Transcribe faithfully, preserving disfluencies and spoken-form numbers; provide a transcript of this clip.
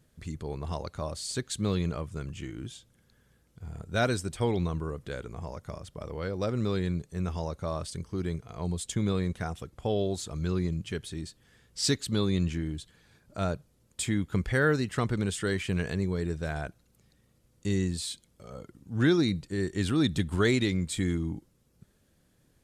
people in the Holocaust, six million of them Jews. Uh, that is the total number of dead in the Holocaust, by the way. eleven million in the Holocaust, including almost two million Catholic Poles, a million Gypsies, six million Jews. Uh, to compare the Trump administration in any way to that is uh, really is really degrading to